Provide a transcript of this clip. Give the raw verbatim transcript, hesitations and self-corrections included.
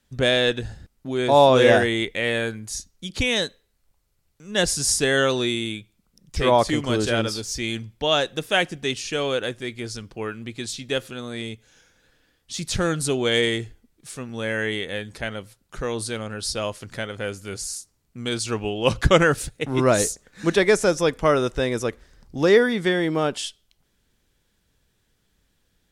bed with oh, Larry, yeah. and you can't necessarily take Draw too much out of the scene, but the fact that they show it, I think, is important because she definitely she turns away from Larry and kind of curls in on herself and kind of has this miserable look on her face. Right. Which I guess that's like part of the thing is like Larry very much